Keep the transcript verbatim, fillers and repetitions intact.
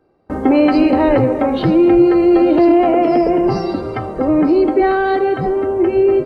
मेरी हर खुशी है तू ही प्यार तू ही